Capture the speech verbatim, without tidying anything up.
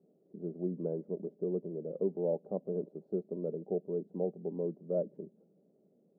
As weed management, we're still looking at an overall comprehensive system that incorporates multiple modes of action.